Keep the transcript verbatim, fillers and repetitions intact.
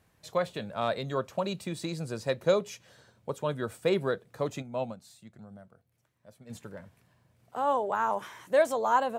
Next question. Uh, in your twenty-two seasons as head coach, what's one of your favorite coaching moments you can remember? That's from Instagram. Oh, wow. There's a lot of